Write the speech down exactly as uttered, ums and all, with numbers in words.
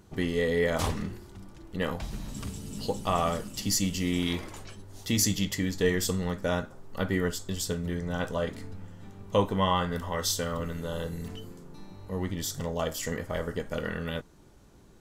be a, um, you know, uh, T C G, T C G Tuesday or something like that. I'd be interested in doing that, like Pokemon and then Hearthstone, and then, or we could just kind of live stream if I ever get better internet.